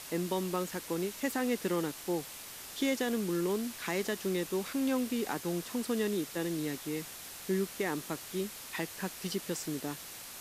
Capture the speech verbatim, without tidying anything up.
N번방 사건이 세상에 드러났고 피해자는 물론 가해자 중에도 학령기 아동 청소년이 있다는 이야기에 교육계 안팎이 발칵 뒤집혔습니다.